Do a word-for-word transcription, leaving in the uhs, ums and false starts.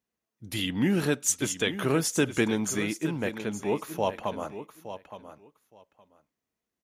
Die Müritz ist der größte Binnensee in Mecklenburg-Vorpommern.